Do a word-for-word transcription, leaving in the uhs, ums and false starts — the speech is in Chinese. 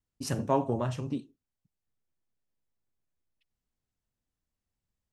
理想的包裹吗，兄弟？